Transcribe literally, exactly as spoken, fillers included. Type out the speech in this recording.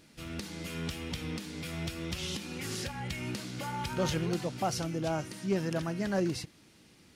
doce minutos pasan de las diez de la mañana.